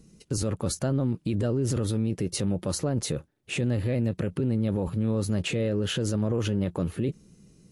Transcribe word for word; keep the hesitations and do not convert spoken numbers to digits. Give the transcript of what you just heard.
з оркостаном і дали зрозуміти цьому посланцю, що негайне припинення вогню означає лише замороження конфлікту,